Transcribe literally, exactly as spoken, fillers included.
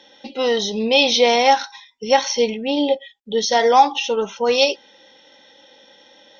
Peuses mégère versait l'huile de sa lampe sur le foyer.